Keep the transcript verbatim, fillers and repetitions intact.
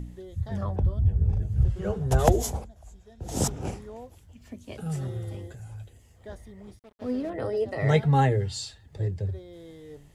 No. You don't know? You forget oh, something. God. Well, you don't know either. Mike Myers played the